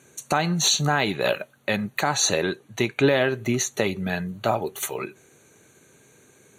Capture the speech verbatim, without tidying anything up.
Steinschneider and Cassel declared this statement doubtful.